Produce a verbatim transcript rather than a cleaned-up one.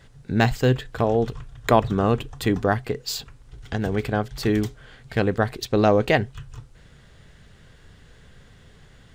method called God mode, two brackets, and then we can have two curly brackets below again.